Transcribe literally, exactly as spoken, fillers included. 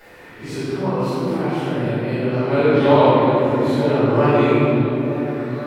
He said, come on, let's go faster. And, and uh, I'm at a jog, you know, pretty soon I'm running.